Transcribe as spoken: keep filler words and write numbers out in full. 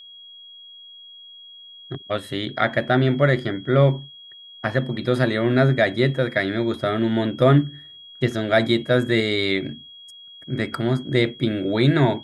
O sí, acá también, por ejemplo, hace poquito salieron unas galletas que a mí me gustaron un montón, que son galletas de, de, ¿cómo? De pingüino.